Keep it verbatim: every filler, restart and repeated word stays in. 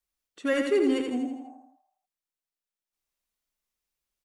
Tu as été né où?